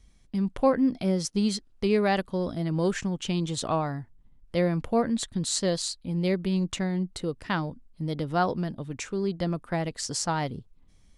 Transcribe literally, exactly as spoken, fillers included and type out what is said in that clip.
Important as these theoretical and emotional changes are, their importance consists in their being turned to account in the development of a truly democratic society.